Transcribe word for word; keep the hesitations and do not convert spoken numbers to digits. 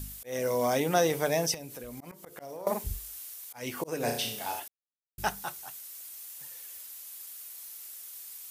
Pero hay una diferencia entre humano pecador a hijo de la chingada.